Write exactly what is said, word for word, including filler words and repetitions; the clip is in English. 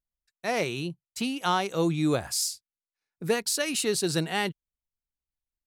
A. T I O U S. Vexatious is an adjective